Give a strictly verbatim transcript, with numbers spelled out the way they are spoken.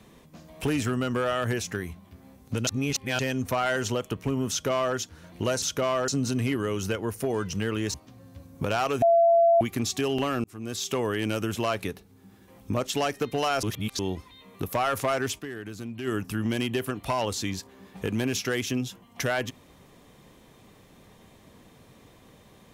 Please remember our history. The nineteen ten fires left a plume of scars, less scars and heroes that were forged nearly as... But out of the we can still learn from this story and others like it. Much like the Pulaski School, the firefighter spirit has endured through many different policies, administrations, tragedies,